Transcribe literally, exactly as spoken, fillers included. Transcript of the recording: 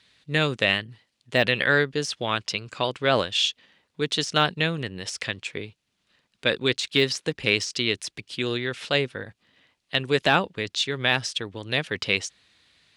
Know, then, that an herb is wanting called relish, which is not known in this country, but which gives the pasty its peculiar flavor, and without which your master will never taste.